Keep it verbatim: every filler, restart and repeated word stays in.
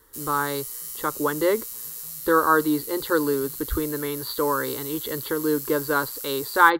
by Chuck Wendig, there are these interludes between the main story, and each interlude gives us a side